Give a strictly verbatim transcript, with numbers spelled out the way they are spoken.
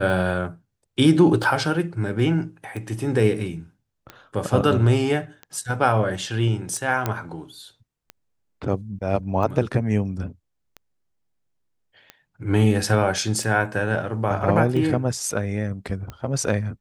آه ايده اتحشرت ما بين حتتين ضيقين، ففضل اه. مية سبعة وعشرين ساعة محجوز. طب ده بمعدل كام يوم ده؟ مية سبعة وعشرين ساعة، تلاتة أربع أربع حوالي أيام خمس أيام كده، خمس أيام.